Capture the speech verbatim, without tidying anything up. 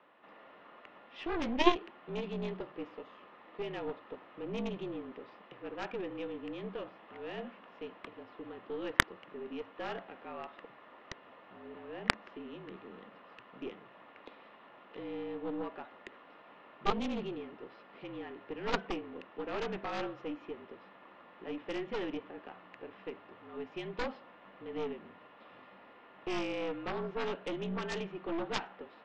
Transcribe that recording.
Yo vendí mil quinientos pesos, fui en agosto, vendí mil quinientos. ¿Es verdad que vendió mil quinientos? A ver, sí, es la suma de todo esto, debería estar acá abajo. A ver, a ver, sí, mil quinientos. Bien, eh, vuelvo acá. Vendí mil quinientos, genial, pero no los tengo, por ahora me pagaron seiscientos. La diferencia debería estar acá, perfecto, novecientos me deben. Eh, vamos a hacer el mismo análisis con los gastos.